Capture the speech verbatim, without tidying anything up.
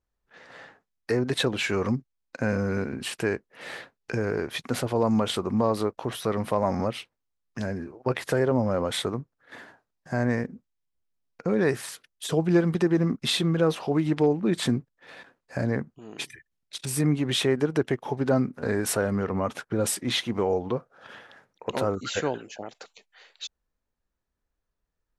Evde çalışıyorum. Ee, işte e, fitness'a falan başladım. Bazı kurslarım falan var. Yani vakit ayıramamaya başladım. Yani öyle hobilerim, bir de benim işim biraz hobi gibi olduğu için yani Hmm. işte çizim gibi şeyleri de pek hobiden e, sayamıyorum artık. Biraz iş gibi oldu. O O tarz. işi olmuş artık.